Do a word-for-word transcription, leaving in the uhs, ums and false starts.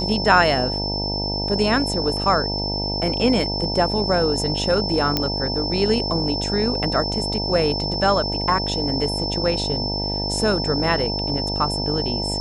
did he die of? For the answer was heart, and in it the devil rose and showed the onlooker the really only true and artistic way to develop the action in this situation, so dramatic in its possibilities.